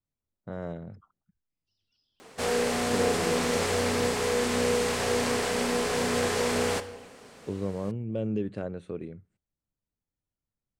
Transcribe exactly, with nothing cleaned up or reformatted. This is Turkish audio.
Ha, doğru doğru. O zaman ben de bir tane sorayım.